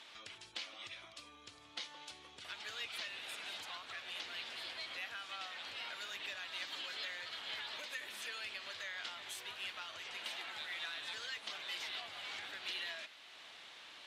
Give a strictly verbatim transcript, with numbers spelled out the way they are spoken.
I'm really excited to see them talk. I mean, like, they have a, a really good idea for what they're what they're doing and what they're um, speaking about, like things to do before you die. It's really like motivational for me to